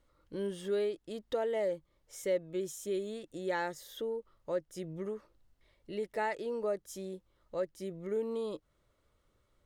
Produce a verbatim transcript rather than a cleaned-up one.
Nzoe itole sebesei yasu oti blue. Lika ingoti oti blue ni